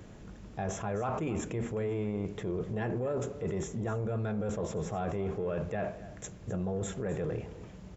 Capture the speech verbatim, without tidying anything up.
As hierarchies give way to networks, it is younger members of society who adapt the most readily.